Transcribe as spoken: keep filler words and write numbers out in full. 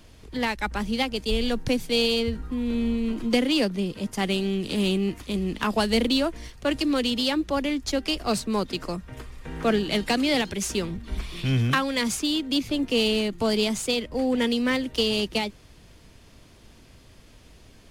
la capacidad que tienen los peces mmm, de río de estar en, en, en aguas de río, porque morirían por el choque osmótico, por el cambio de la presión. Uh-huh. Aún así, dicen que podría ser un animal que, que